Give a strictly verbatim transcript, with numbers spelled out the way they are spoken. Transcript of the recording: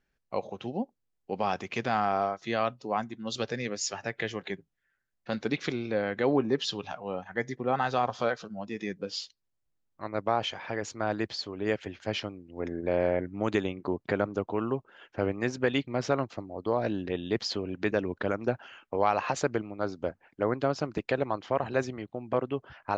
او خطوبه. وبعد كده في عرض وعندي مناسبه تانية بس محتاج كاجوال كده. فانت ليك في الجو اللبس والح- والحاجات دي كلها، انا عايز اعرف رايك في المواضيع ديت بس. انا بعشق حاجه اسمها لبس، وليا في الفاشن والموديلنج والكلام ده كله. فبالنسبه ليك مثلا في موضوع ال- اللبس والبدل والكلام ده، هو على حسب المناسبه. لو انت مثلا بتتكلم عن فرح، لازم يكون برضو على